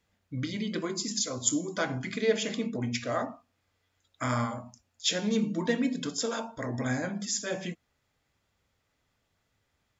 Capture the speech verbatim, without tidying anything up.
bílý dvojici střelců, tak vykryje všechny políčka a černý bude mít docela problém ty své figury